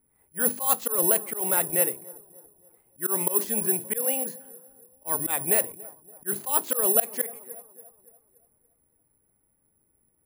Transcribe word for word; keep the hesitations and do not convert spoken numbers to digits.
Your thoughts are electromagnetic. Your emotions and feelings are magnetic. Your thoughts are electric.